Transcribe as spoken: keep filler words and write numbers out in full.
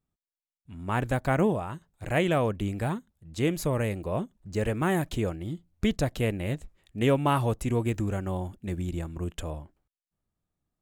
Martha Karua, Raila Odinga, James Orengo, Jeremiah Kioni, Peter Kenneth nĩo mahotirwo gĩthurano nĩ William Ruto.